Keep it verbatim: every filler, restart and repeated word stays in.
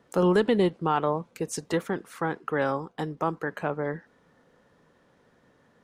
The Limited model gets a different front grille and bumper cover.